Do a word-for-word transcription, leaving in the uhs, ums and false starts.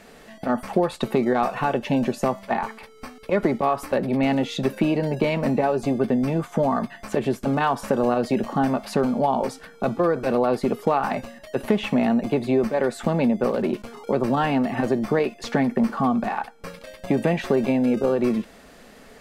and are forced to figure out how to change yourself back. Every boss that you manage to defeat in the game endows you with a new form, such as the mouse that allows you to climb up certain walls, a bird that allows you to fly, the fish man that gives you a better swimming ability, or the lion that has a great strength in combat. You eventually gain the ability to